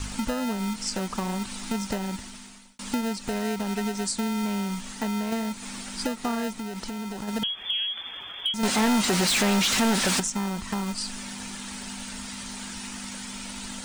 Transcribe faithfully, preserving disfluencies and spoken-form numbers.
Berwin, so-called, was dead. He was buried under his assumed name, and there, so far as the obtainable evidence, was an end to the strange tenant of the silent house.